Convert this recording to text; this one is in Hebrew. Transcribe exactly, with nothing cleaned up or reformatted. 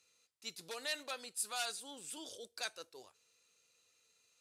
תתבונן במצווה הזו, זו חוקת התורה.